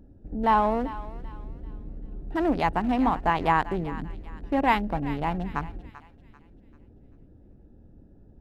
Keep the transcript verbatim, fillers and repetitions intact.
แล้วถ้าหนูอยากจะให้หมอจ่ายยาอื่นที่แรงกว่านี้ได้ไหมคะ